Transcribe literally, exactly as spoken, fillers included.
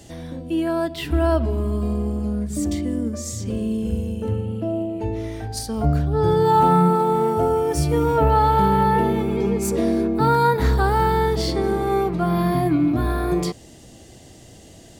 your troubles to see. So close your eyes on Hushel by mountain.